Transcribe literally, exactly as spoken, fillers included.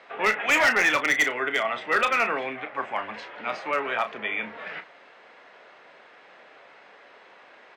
We're, we weren't really looking to get over, to be honest. We're looking at our own performance, and that's where we have to be. And